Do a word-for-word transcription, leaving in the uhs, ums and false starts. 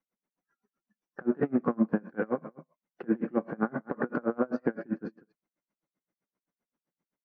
Cal tenir en compte, però, que el diclofenac pot retardar la cicatrització.